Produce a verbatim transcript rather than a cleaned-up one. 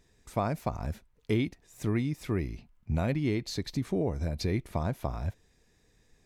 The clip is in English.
five five, eight three three, nine eight six four. That's eight five five,